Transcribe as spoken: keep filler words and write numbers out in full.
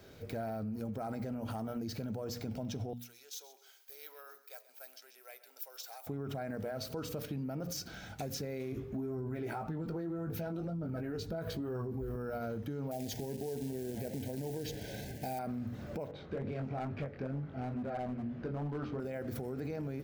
Um, you know, Brannigan, O'Hanlon, these kind of boys that can punch a hole through you. So they were getting things really right in the first half. We were trying our best. First fifteen minutes, I'd say we were really happy with the way we were defending them in many respects. We were we were uh, doing well on the scoreboard and we were getting turnovers. Um, but their game plan kicked in and um, the numbers were there before the game. We